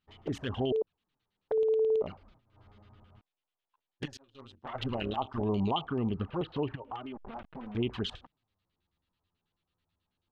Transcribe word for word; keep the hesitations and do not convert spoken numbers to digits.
is the whole. This episode is brought to you by Locker Room. Locker Room is the first social audio platform made for